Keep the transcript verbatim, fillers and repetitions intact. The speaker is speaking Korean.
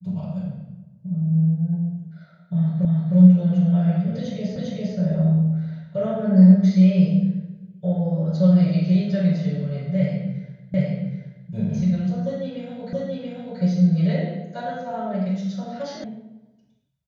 많아요. 어. 아 그럼 좀 정말 힘드시겠어요. 그러면은 혹시 어 저는 이게 개인적인 질문인데 네네. 지금 선생님이 하고 선생님이 하고 계신 일을 다른 사람에게 추천하시나요?